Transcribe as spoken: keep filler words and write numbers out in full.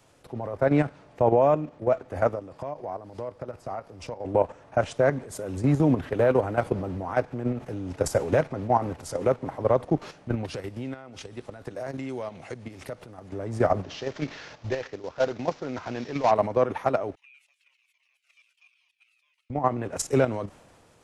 مرة ثانية طوال وقت هذا اللقاء وعلى مدار ثلاث ساعات إن شاء الله. هاشتاج اسأل زيزو، من خلاله هناخد مجموعات من التساؤلات، مجموعة من التساؤلات من حضراتكم، من مشاهدينا مشاهدي قناة الأهلي ومحبي الكابتن عبد العزيز عبد الشافي داخل وخارج مصر، إن هننقله على مدار الحلقة وكل فترة مجموعة من الأسئلة نوجهها